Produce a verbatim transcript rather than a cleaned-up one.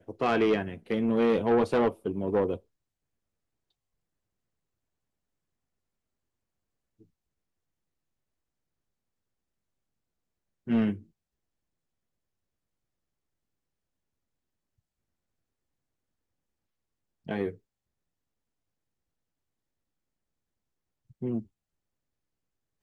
يحطها عليه يعني كأنه ايه هو سبب في الموضوع ده. امم ايوه. مم.